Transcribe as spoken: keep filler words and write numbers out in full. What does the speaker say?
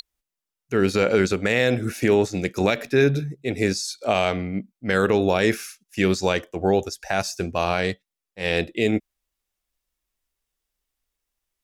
there's a there's a man who feels neglected in his um, marital life, feels like the world has passed him by, and in